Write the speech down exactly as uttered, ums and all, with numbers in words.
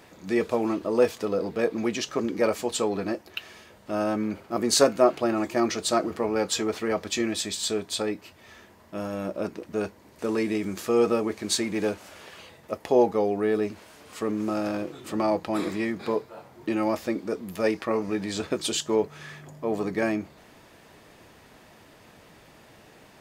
the opponent a lift a little bit, and we just couldn't get a foothold in it. Um, having said that, playing on a counter-attack, we probably had two or three opportunities to take uh, a, the, the lead even further. We conceded a, a poor goal, really, from, uh, from our point of view, but you know, I think that they probably deserve to score over the game.